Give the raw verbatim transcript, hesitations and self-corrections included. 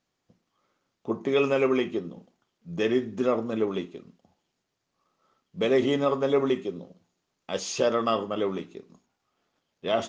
കുട്ടികൾ നിലവിളിക്കുന്നു, ദരിദ്രർ നിലവിളിക്കുന്നു, ബലഹീനർ നിലവിളിക്കുന്നു, അശരണർ നിലവിളിക്കുന്നു, രാഷ്ട്രീയ